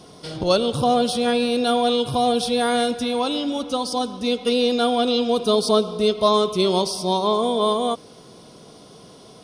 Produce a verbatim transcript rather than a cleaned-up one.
والخاشعين والخاشعات والمتصدقين والمتصدقات والصائمين